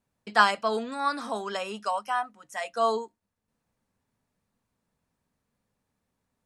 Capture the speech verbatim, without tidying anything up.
大埔安浩里嗰間缽仔糕